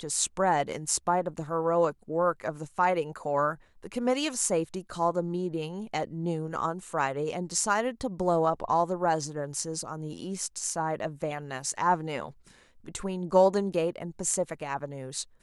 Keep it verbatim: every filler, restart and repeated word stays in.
to spread in spite of the heroic work of the Fighting Corps, the Committee of Safety called a meeting at noon on Friday and decided to blow up all the residences on the east side of Van Ness Avenue, between Golden Gate and Pacific Avenues.